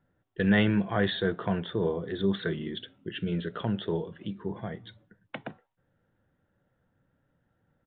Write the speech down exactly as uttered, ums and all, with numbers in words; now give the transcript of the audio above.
The name isocontour is also used, which means a contour of equal height.